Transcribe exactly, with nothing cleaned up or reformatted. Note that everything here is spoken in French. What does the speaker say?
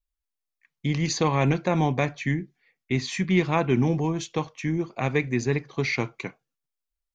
Il y sera notamment battu et subira de nombreuses tortures avec des électrochocs.